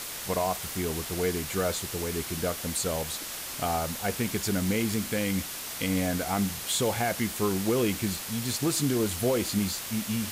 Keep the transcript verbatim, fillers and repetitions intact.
but off the field with the way they dress, with the way they conduct themselves. Um, I think it's an amazing thing, and I'm so happy for Willie because you just listen to his voice, and he's he, he